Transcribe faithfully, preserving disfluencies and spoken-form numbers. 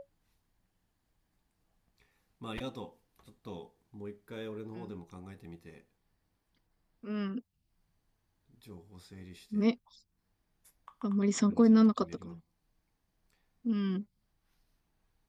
まあありがとう。ちょっともう一回俺の方でも考えてみて、うん。情報整理してね。あんまり参プレ考にならなゼント決かったかな。めるわ。うん。